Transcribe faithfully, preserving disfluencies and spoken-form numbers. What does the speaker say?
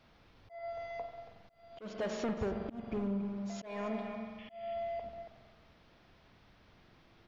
Just a simple beeping sound.